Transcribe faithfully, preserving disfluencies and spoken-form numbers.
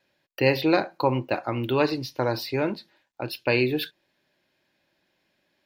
Tesla compta amb dues instal·lacions als països